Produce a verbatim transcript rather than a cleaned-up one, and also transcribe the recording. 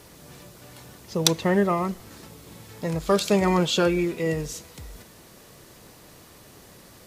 So we'll turn it on. And the first thing I want to show you is